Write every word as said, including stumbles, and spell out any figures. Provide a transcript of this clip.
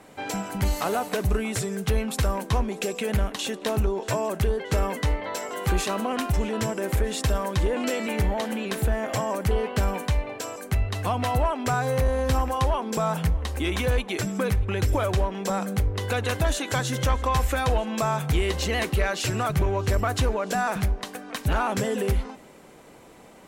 I love the breeze in Jamestown. Call me Kekena, shit all low all day town. Fisherman pulling all the fish down. Yeah, many honey fan all day town. I'm a wamba, eh, I'm a wamba. Yeah, yeah, yeah, quick, quick, quick, wamba. Kajatashi kashi choko fair wamba. Yeah, Jack, I should not go walk about your water. Nah, melee.